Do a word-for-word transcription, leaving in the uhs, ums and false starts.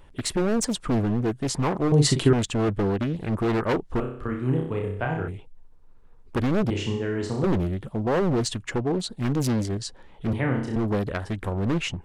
Experience has proven that this not only secures durability and greater output per unit weight of battery, but in addition there is eliminated a long list of troubles and diseases inherent in the lead-acid combination.